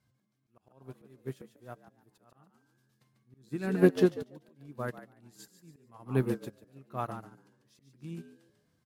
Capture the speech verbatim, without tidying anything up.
ਲਾਹੌਰ ਵਿਖੇ ਵਿਸ਼ਵ ਵਿਆਪੀ ਵਿਚਾਰਾਂ ਨਿਊਜ਼ੀਲੈਂਡ ਵਿੱਚ ਦੂਤ ਦੀ ਵਾਈਟਮਿਨ ਸੀ ਦੇ ਮਾਮਲੇ ਵਿੱਚ ਬਿਲਕਾਰਾਂ ਨੇ ਕਸ਼ੀਦਗੀ